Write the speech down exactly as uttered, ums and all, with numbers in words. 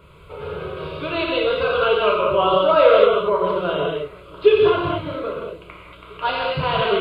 Good evening, let's have a nice round of applause for all your other performers tonight. Two times, everybody. I have had